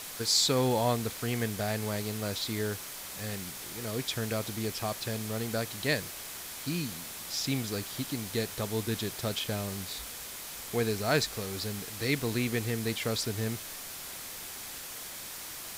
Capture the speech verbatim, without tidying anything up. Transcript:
was so on the Freeman bandwagon last year, and, you know, he turned out to be a top ten running back again. He seems like he can get double-digit touchdowns with his eyes closed, and they believe in him, they trust in him.